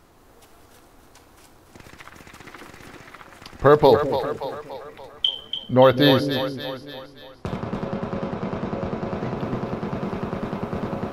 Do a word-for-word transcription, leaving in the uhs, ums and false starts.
Purple. Purple. Purple. Purple. Northeast. Northeast.